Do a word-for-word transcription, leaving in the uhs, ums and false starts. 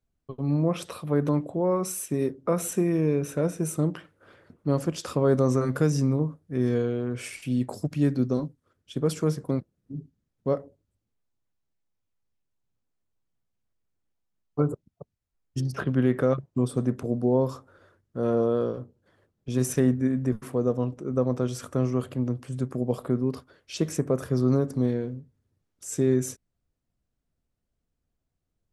Moi, je travaille dans quoi? C'est assez, c'est assez simple. Mais en fait, je travaille dans un casino et euh, je suis croupier dedans. Je sais pas si tu vois, c'est quoi un croupier. Ouais. Ouais. Je distribue les cartes, je reçois des pourboires. Euh, J'essaye des, des fois d'avant- d'avantager certains joueurs qui me donnent plus de pourboires que d'autres. Je sais que c'est pas très honnête, mais c'est, c'est-